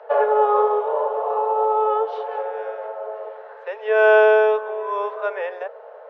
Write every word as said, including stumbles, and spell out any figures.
Seigneur, ouvre mes lèvres.